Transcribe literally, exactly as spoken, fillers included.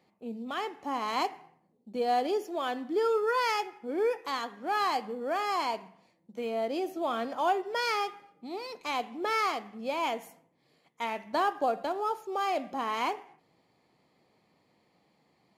In my bag, there is one blue rag. Rag, rag, rag. There is one old mag. Mm, egg mag, yes. At the bottom of my bag,